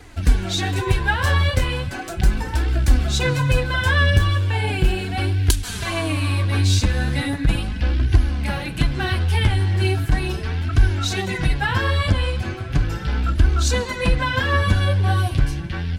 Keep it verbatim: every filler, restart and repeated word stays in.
Sugar me body, sugar me my baby, baby, sugar me. Gotta get my candy free. Sugar me body, sugar me my